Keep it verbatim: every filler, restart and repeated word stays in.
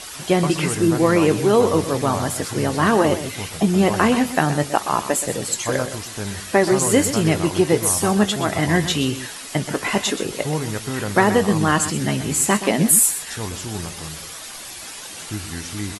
Again, because we worry it will overwhelm us if we allow it, and yet I have found that the opposite is true. By resisting it, we give it so much more energy and perpetuate it. Rather than lasting ninety seconds,